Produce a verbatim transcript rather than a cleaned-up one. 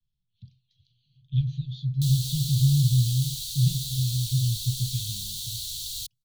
La force politique du mouvement décroît durant cette période.